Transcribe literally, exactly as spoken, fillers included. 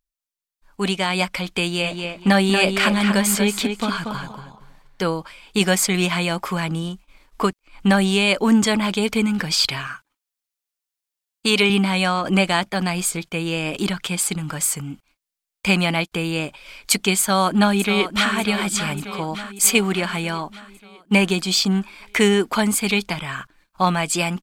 우리가 약할 때에 너희의 강한 것을 기뻐하고 또 이것을 위하여 구하니 곧 너희의 온전하게 되는 것이라. 이를 인하여 내가 떠나 있을 때에 이렇게 쓰는 것은 대면할 때에 주께서 너희를 파하려 하지 않고 세우려 하여 내게 주신 그 권세를 따라 엄하지 않게